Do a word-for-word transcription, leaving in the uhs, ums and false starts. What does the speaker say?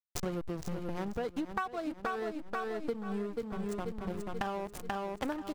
a Disney fan, but you probably, probably, probably didn't use, didn't use, something else, else. And I'm